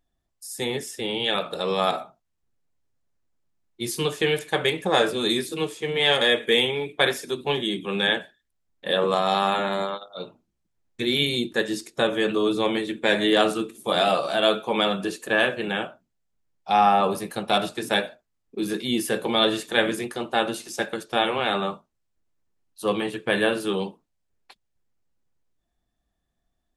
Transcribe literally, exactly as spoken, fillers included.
Sim, sim, ela, ela- Isso no filme fica bem claro. Isso no filme é, é bem parecido com o livro, né? Ela grita, diz que tá vendo os homens de pele azul, que foi, era como ela descreve, né? Ah, os encantados que se... os- Isso, é como ela descreve os encantados que sequestraram ela. Os homens de pele azul.